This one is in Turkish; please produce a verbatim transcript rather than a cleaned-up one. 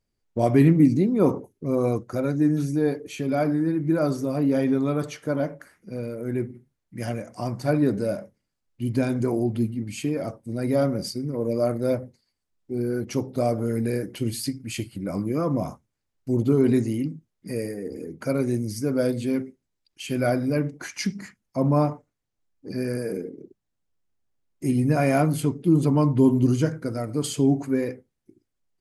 Va benim bildiğim yok. Ee, Karadeniz'de şelaleleri biraz daha yaylalara çıkarak e, öyle yani Antalya'da Düden'de olduğu gibi bir şey aklına gelmesin. Oralarda e, çok daha böyle turistik bir şekilde alıyor ama burada öyle değil. E, Karadeniz'de bence şelaleler küçük ama e, elini ayağını soktuğun zaman donduracak kadar da soğuk ve